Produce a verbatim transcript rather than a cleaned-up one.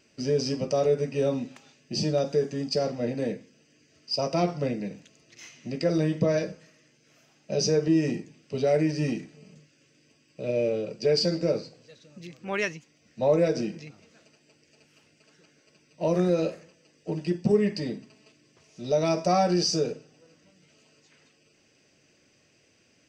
जी बता रहे थे कि हम इसी नाते तीन चार महीने सात आठ महीने निकल नहीं पाए। ऐसे अभी पुजारी जी जयशंकर मौर्य जी मौर्य जी, जी और उनकी पूरी टीम लगातार इस